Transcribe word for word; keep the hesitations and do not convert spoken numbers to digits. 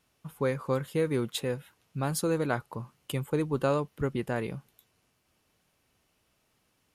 Fue Jorge Beauchef Manso de Velasco, quien fue diputado propietario.